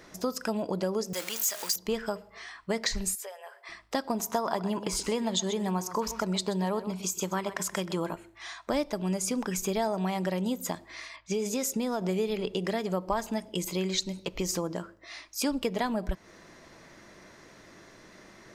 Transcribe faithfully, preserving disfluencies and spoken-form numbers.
Стоцкому удалось добиться успехов в экшн-сценах. Так он стал одним из членов жюри на Московском международном фестивале каскадеров. Поэтому на съемках сериала «Моя граница» звезде смело доверили играть в опасных и зрелищных эпизодах. Съемки драмы